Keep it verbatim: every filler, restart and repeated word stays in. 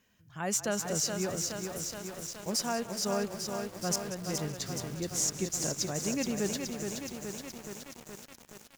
Heißt das, dass wir uns aushalten sollten? Was können wir denn tun? Jetzt gibt es da zwei Dinge, die wir tun.